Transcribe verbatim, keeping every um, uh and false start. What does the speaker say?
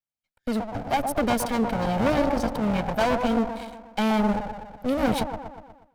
Because that's the best time for me to learn because that's when you're developing. And, you know,